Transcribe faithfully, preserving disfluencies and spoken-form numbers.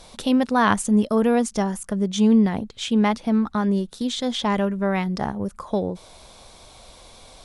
came at last in the odorous dusk of the June night. She met him on the acacia-shadowed veranda with cold,